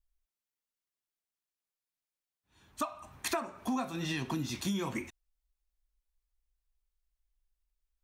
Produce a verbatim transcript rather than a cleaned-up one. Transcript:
さあ、来たるくがつにじゅうくにち金曜日。